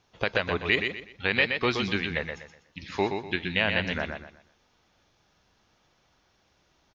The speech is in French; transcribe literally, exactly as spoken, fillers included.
Pâte à modeler, Renette pose une devinette. Il faut deviner un animal.